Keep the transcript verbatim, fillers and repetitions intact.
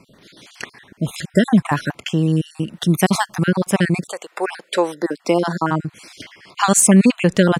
לפתח לקחת, כי, כי מצד אחד אתה מאוד רוצה להעניק את הטיפול הטוב ביותר, ההרסני ביותר